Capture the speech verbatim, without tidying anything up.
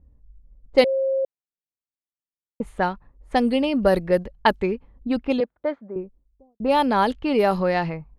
ਹਿੱਸਾ ਸੰਘਣੇ ਬਰਗਦ ਅਤੇ ਯੂਕੇਲਿਪਟਸ ਦੇ ਪੌਦਿਆਂ ਨਾਲ ਘਿਰਿਆ ਹੋਇਆ ਹੈ।